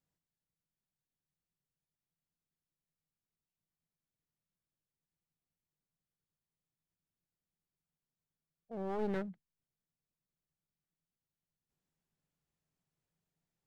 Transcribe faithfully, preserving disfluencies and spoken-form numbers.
Uy, no.